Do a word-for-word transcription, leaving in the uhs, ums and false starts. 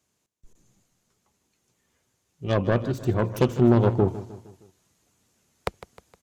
Rabat ist die Hauptstadt von Marokko.